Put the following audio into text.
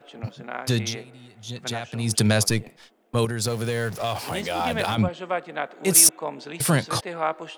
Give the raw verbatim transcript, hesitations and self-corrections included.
the J D, Japanese domestic motors over there. Oh my God. I'm, it's different